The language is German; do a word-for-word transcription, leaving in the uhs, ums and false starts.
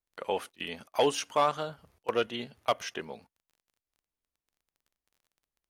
auf die Aussprache oder die Abstimmung?